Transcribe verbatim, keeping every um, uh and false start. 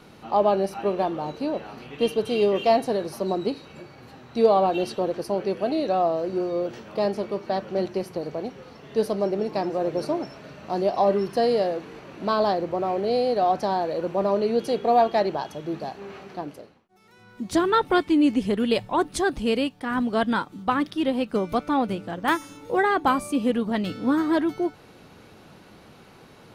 awareness programme भएको थियो त्यसपछि यो क्यान्सरहरु सम्बन्धी त्यो अवेरनेस गरेको छौं त्यो पनि र यो क्यान्सरको प्यापमेल टेस्टहरु पनि त्यो सम्बन्धी पनि काम गरेको छौं अनि अरु चाहिँ मालाहरु बनाउने र अचारहरु बनाउने यो चाहिँ प्रभावकारी भएको छ दुईटा काम चाहिँ जनप्रतिनिधिहरूले अझ धेरै काम गर्न बाँकी रहेको बताउँदै गर्दा ओडावासीहरू भने उहाँहरूको